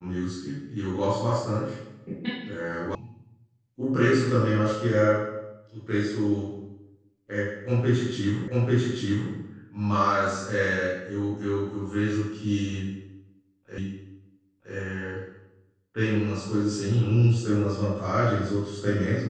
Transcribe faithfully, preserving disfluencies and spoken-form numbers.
Music, e eu gosto bastante. O preço também, eu acho que é o preço é competitivo, competitivo, mas é, eu, eu, eu vejo que tem umas coisas assim, uns têm umas vantagens, outros têm menos.